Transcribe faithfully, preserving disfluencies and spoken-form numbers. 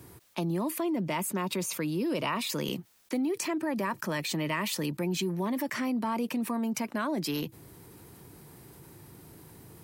And you'll find the best mattress for you at Ashley. The new Tempur-Adapt collection at Ashley brings you one-of-a-kind body-conforming technology